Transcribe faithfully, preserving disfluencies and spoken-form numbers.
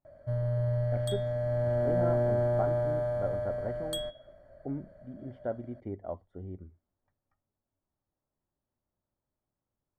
Er schützt Springer und Banten bei Unterbrechung, um die Instabilität aufzuheben.